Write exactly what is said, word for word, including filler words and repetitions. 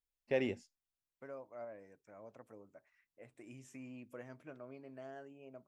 ¿Qué harías? Pero, a ver, te hago otra pregunta. Este, y si, por ejemplo, no viene nadie, no